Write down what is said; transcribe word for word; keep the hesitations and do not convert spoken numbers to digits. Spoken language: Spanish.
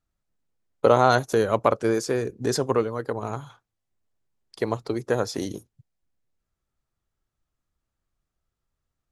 Pero ajá, este, aparte de ese, de ese problema que más, que más tuviste así.